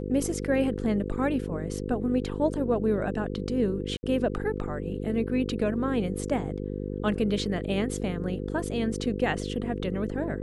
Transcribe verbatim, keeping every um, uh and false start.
Missus Gray had planned a party for us, but when we told her what we were about to do, she gave up her party and agreed to go to mine instead, on condition that Anne's family plus Anne's two guests should have dinner with her.